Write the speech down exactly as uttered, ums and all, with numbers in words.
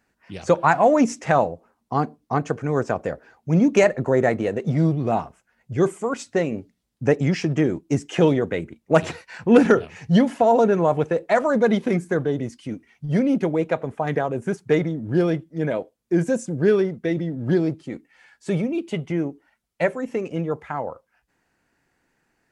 Yeah. So I always tell on, entrepreneurs out there, when you get a great idea that you love, your first thing that you should do is kill your baby. Like literally, yeah. You've fallen in love with it. Everybody thinks their baby's cute. You need to wake up and find out, is this baby really, you know, is this really baby really cute? So you need to do everything in your power